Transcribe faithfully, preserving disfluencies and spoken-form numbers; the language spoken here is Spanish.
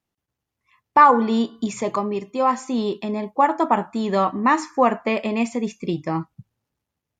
Pauli y se convirtió así en el cuarto partido más fuerte en ese distrito.